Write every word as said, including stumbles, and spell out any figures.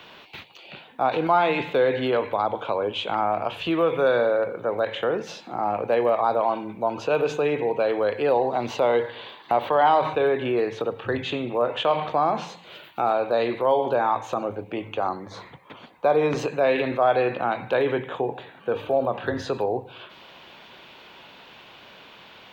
Uh, in my third year of Bible college, uh, a few of the, the lecturers, uh, they were either on long service leave or they were ill, and so uh, for our third year sort of preaching workshop class, uh, they rolled out some of the big guns. That is, they invited uh, David Cook, the former principal